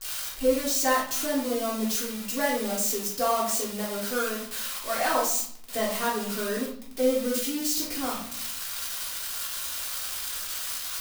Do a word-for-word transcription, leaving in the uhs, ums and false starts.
Peter sat trembling on the tree, dreading lest his dogs had never heard, or else that having heard, they had refused to come.